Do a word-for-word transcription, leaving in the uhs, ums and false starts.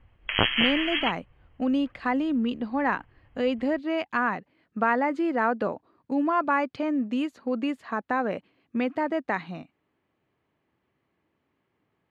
ᱢᱮᱱ ᱞᱮᱫᱟᱭ ᱩᱱᱤ ᱠᱷᱟᱹᱞᱤ ᱢᱤᱫ ᱦᱚᱲᱟᱜ ᱟᱹᱭᱫᱷᱟᱹᱨ ᱨᱮ ᱟᱨ ᱵᱟᱞᱟᱡᱤ ᱨᱟᱣ ᱫᱚ ᱩᱢᱟᱵᱟᱭ ᱴᱷᱮᱱ ᱫᱤᱥ ᱦᱩᱫᱤᱥ ᱦᱟᱛᱟᱣ ᱮ ᱢᱮᱛᱟᱫᱮ ᱛᱟᱦᱮᱸ ᱾